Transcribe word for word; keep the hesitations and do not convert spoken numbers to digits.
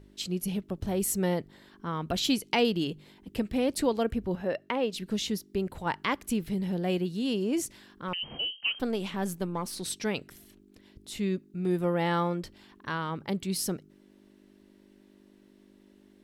she needs a hip replacement, um, but she's eighty. Compared to a lot of people her age, because she was being quite active in her later years, um, definitely has the muscle strength to move around um, and do some